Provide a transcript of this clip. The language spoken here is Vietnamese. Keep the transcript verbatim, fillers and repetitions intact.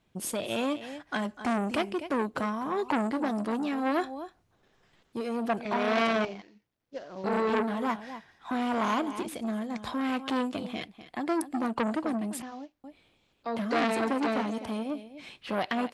Sẽ, ờ, tìm các cái từ có cùng cái vần với nhau á. Ví dụ như vần O, À, ừ, em nói là hoa lá thì chị sẽ nói là thoa kim chẳng hạn. Đó, cái vần cùng cái vần đằng sau ấy. Đó, ok, mình sẽ chơi cái ok. trò như thế. Rồi ai